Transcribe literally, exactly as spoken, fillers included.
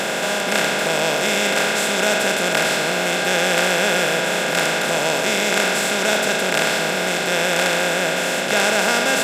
گر همه